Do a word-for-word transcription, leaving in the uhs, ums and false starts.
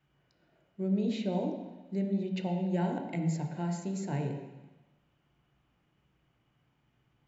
Runme Shaw, Lim Yi Yong Charles and Sarkasi Said.